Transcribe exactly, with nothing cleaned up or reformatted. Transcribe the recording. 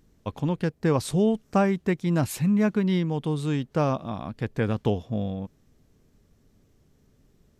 この決定は相対的な戦略に基づいた決定だと